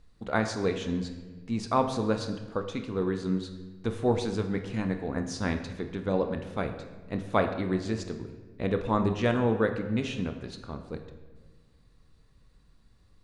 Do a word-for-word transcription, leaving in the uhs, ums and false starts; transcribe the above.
isolations, these obsolescent particularisms, the forces of mechanical and scientific development fight, and fight irresistibly, and upon the general recognition of this conflict,